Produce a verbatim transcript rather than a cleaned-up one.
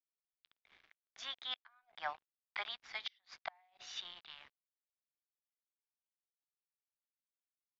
Дикий ангел, тридцать шестая серия.